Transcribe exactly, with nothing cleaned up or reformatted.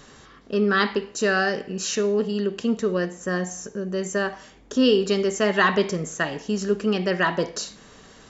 In my picture, show he looking towards us. There's a cage and there's a rabbit inside. He's looking at the rabbit.